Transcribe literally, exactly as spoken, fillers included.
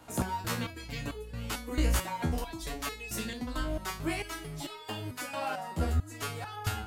Real star boy,